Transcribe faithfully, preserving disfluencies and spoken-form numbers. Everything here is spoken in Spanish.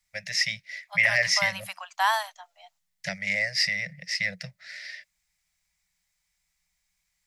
Realmente sí, miras Otro el tipo de cielo, dificultades también. también, sí, es cierto.